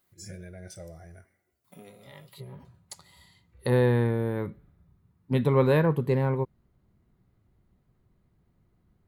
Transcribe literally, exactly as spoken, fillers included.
generan esa vaina. Eh, Milton Valera, ¿tú tienes algo?